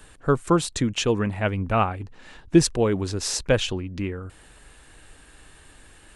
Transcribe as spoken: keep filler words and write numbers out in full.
her first two children having died. This boy was especially dear.